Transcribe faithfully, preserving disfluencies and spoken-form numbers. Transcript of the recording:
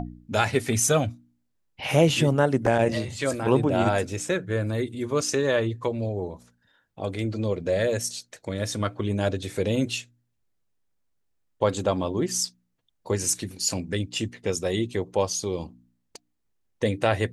Da refeição? E Regionalidade. Você falou bonito. regionalidade, você vê, né? E você aí, como alguém do Nordeste, conhece uma culinária diferente, pode dar uma luz? Coisas que são bem típicas daí, que eu posso tentar